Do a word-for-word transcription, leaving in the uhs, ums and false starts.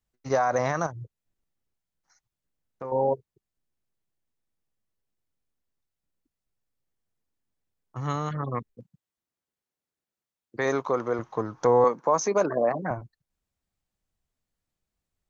जा रहे हैं ना। तो हम्म हम्म, बिल्कुल बिल्कुल, तो पॉसिबल है ना।